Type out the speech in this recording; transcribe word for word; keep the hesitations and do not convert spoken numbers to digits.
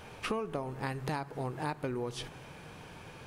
Scroll down and tap on Apple Watch.